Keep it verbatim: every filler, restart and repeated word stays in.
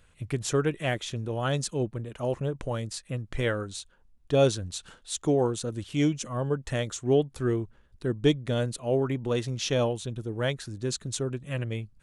In concerted action, the lines opened at alternate points in pairs. Dozens, scores of the huge armored tanks rolled through, their big guns already blazing shells into the ranks of the disconcerted enemy.